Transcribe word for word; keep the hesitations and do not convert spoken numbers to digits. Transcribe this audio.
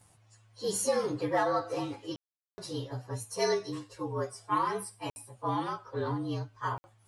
He soon developed an ideology of hostility towards France as the former colonial power.